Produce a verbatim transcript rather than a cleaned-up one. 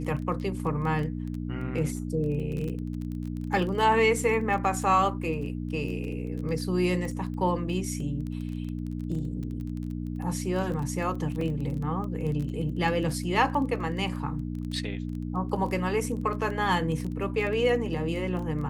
transporte informal. Mm. Este, algunas veces me ha pasado que, que me subí en estas combis y, y ha sido demasiado terrible, ¿no? El, el, la velocidad con que manejan. Sí. ¿No? Como que no les importa nada, ni su propia vida ni la vida de los demás.